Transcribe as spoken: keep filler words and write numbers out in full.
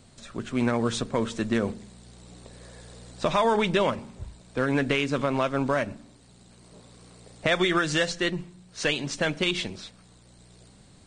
which we know we're supposed to do. So how are we doing during the days of unleavened bread? Have we resisted Satan's temptations?